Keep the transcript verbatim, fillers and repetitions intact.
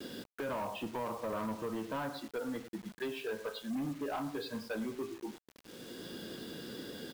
però ci porta alla notorietà e ci permette di crescere facilmente anche senza aiuto di pubblico.